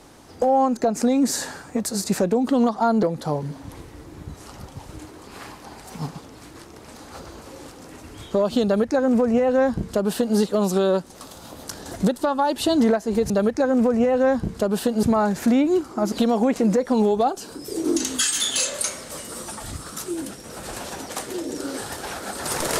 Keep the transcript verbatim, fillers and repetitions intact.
Und ganz links, jetzt ist die Verdunklung noch an, Tauben. So, hier in der mittleren Voliere, da befinden sich unsere Witwerweibchen, die lasse ich jetzt in der mittleren Voliere, da befinden sich mal Fliegen. Also geh mal ruhig in Deckung, Robert.